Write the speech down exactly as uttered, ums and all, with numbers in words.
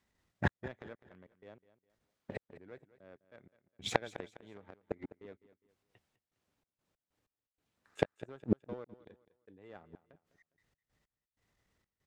خليني أكلمك عن مكان آآ دلوقتي أنا باشتغل تجميل وحاجات تجميلية وكده. ف فدلوقتي باصوّر اللي هي عاملاه